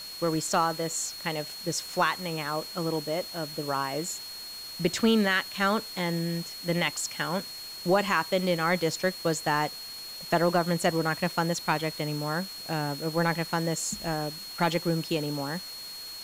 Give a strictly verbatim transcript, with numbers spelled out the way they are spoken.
where we saw this kind of this flattening out a little bit of the rise. Between that count and the next count, what happened in our district was that the federal government said, we're not going to fund this project anymore. Uh, we're not going to fund this uh, Project Room Key anymore.